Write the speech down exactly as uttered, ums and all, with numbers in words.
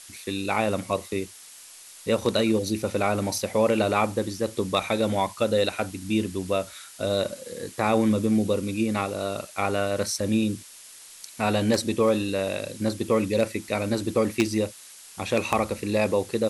في العالم حرفيا، ياخد اي وظيفه في العالم. اصل حوار الالعاب ده بالذات تبقى حاجه معقده الى حد كبير، بيبقى آه، تعاون ما بين مبرمجين على على رسامين، على الناس بتوع ال- الناس بتوع الجرافيك، على الناس بتوع الفيزياء، عشان الحركه في اللعبه وكده.